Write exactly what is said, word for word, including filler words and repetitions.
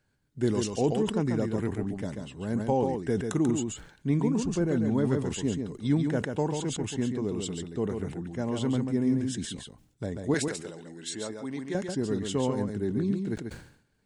De los, de los otros, otros candidatos republicanos, Rand Paul y Ted Cruz, ninguno supera el nueve por ciento y un catorce por ciento de los electores republicanos se mantienen indecisos. La encuesta de la Universidad Quinnipiac se realizó entre mil trescientos